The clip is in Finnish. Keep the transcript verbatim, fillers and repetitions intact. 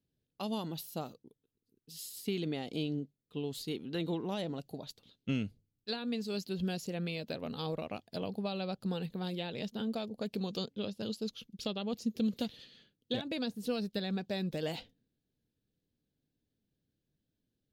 avaamassa silmiä inklusiiv... niin kuin laajemmalle kuvastolle. Mm. Lämmin suositus myös sille Mia Tervon Aurora-elokuvalle, vaikka mä oon ehkä vähän jäljestä ankaa, kun kaikki muut on suositellut joskus sata vuotta sitten, mutta lämpimästi suosittelemme Pentele.